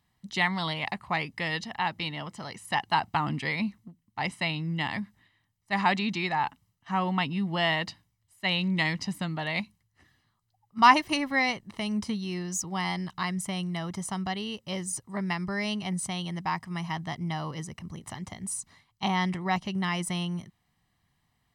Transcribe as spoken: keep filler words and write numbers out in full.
generally are quite good at being able to like set that boundary by saying no. So how do you do that? How might you word saying no to somebody? My favorite thing to use when I'm saying no to somebody is remembering and saying in the back of my head that no is a complete sentence, and recognizing